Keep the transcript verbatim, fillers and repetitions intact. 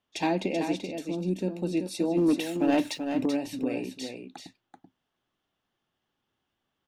teilte er sich die Torhüterposition mit Fred Brathwaite.